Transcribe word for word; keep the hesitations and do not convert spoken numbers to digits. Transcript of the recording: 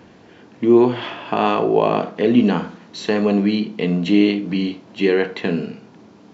Lui Hah Wah Elena Simon Wee and J B Jeyaretnam